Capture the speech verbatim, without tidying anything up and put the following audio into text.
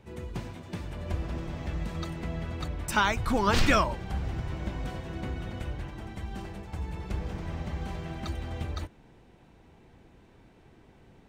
Taekwondo.